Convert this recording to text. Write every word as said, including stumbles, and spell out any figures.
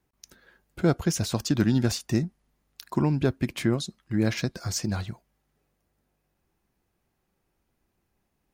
Peu après sa sortie de l'université, Columbia Pictures lui achète un scénario.